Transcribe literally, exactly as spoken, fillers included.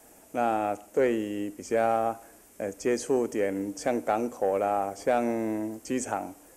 那对于比较呃接触点，像港口啦、像机场，